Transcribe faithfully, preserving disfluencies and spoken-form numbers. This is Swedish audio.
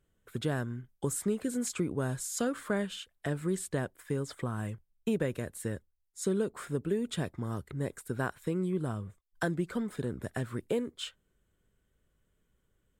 The Gem, or sneakers and streetwear so fresh every step feels fly. eBay gets it. So look for the blue check mark next to that thing you love and be confident that every inch,